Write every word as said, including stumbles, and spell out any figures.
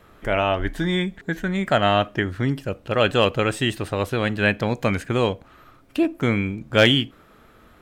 から別に別にいいかなっていう雰囲気だったら、じゃあ新しい人探せばいいんじゃないと思ったんですけど、ケイ君がいい